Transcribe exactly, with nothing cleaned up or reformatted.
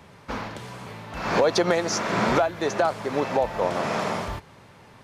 Og ikke minst veldig sterke mot bakhånd.